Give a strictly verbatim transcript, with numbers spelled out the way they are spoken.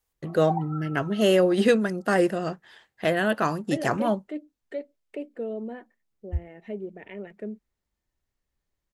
Gồm mà nọng heo với măng tây thôi hả? Hay là nó còn cái gì Ấy là chỏng cái không? cái cái cái cơm á, là thay vì bà ăn là cơm